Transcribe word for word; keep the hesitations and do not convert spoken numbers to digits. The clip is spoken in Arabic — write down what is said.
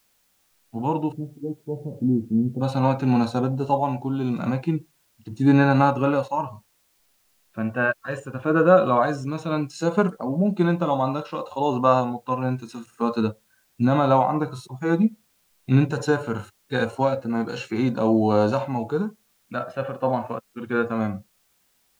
وبرضه في نفس الوقت توفر فلوس، ان انت مثلا وقت المناسبات ده طبعا كل الاماكن بتبتدي ان انها تغلي اسعارها. فانت عايز تتفادى ده، لو عايز مثلا تسافر، او ممكن انت لو ما عندكش وقت خلاص بقى مضطر ان انت تسافر في الوقت ده. انما لو عندك الصلاحيه دي ان انت تسافر في في وقت ما يبقاش في عيد او زحمه وكده، لا سافر طبعا في وقت غير كده تماما.